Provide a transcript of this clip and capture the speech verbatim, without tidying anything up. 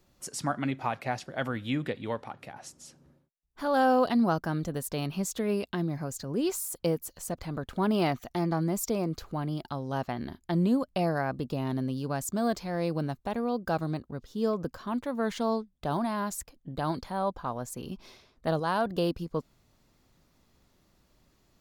It's Smart Money Podcast wherever you get your podcasts. Hello and welcome to This Day in History. I'm your host, Elise. It's September twentieth, and on this day in twenty eleven, a new era began in the U S military when the federal government repealed the controversial Don't Ask, Don't Tell policy that allowed gay people